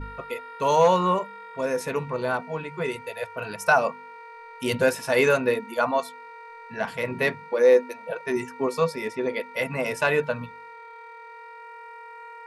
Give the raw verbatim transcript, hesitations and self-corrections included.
porque todo puede ser un problema público y de interés para el Estado. Y entonces es ahí donde, digamos, la gente puede tenerte discursos y decirle que es necesario también